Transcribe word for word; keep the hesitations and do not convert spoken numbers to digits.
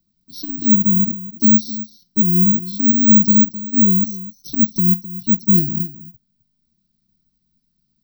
Llangawdwr, dull, boen, llwynhendy, hwys, trefdraeth, cadmiwm.